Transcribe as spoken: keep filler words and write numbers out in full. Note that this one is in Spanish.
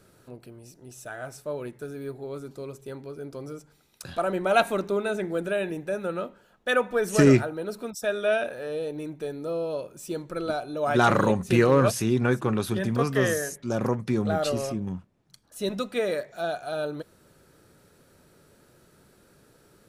como que mis, mis sagas favoritas de videojuegos de todos los tiempos. Entonces, para mi mala fortuna se encuentran en Nintendo, ¿no? Pero pues bueno, sí. al menos con Zelda, eh, Nintendo siempre la, lo ha hecho. La rompió, ¿no? sí, ¿no? Y con los Siento últimos que, los, la rompió claro, muchísimo. Siento que a, al menos